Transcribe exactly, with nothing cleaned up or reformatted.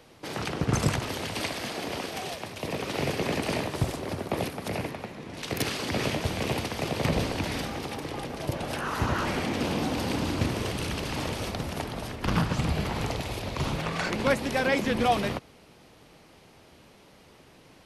Investiga ranger drone.